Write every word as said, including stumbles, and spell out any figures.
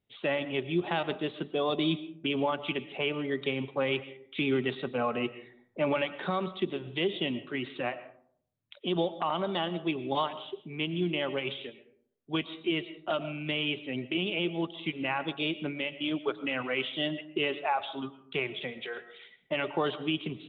saying if you have a disability, we want you to tailor your gameplay to your disability. And when it comes to the vision preset, it will automatically launch menu narration, which is amazing. Being able to navigate the menu with narration is absolute game changer. And of course, we can